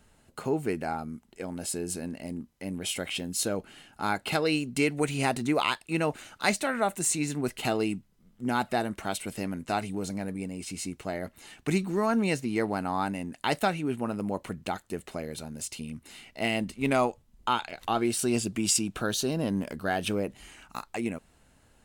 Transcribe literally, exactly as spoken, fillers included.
COVID um, illnesses and, and, and restrictions. So uh, Kelly did what he had to do. I, you know, I started off the season with Kelly not that impressed with him and thought he wasn't going to be an A C C player, but he grew on me as the year went on, and I thought he was one of the more productive players on this team. And, you know, I, obviously as a B C person and a graduate, uh, you know,